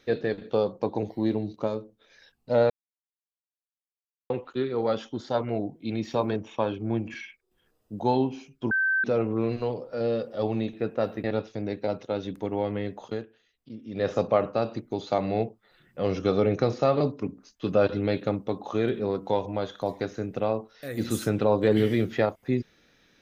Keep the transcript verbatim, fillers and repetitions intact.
E até para para concluir um bocado, que eu acho que o Samu inicialmente faz muitos gols, porque o Vítor Bruno, a, a única tática era defender cá atrás e pôr o homem a correr, e, e nessa parte tática o Samu é um jogador incansável, porque se tu dás-lhe meio campo para correr, ele corre mais que qualquer central, É e se o isso. central vier-lhe a enfiar físico,